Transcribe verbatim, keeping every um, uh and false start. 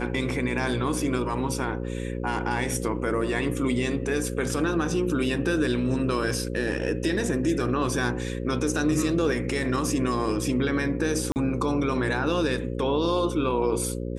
en general, ¿no? Si nos vamos a, a, a esto, pero ya influyentes, personas más influyentes del mundo, es eh, tiene sentido, ¿no? O sea, no te están diciendo de qué, ¿no? Sino simplemente es un conglomerado de todos los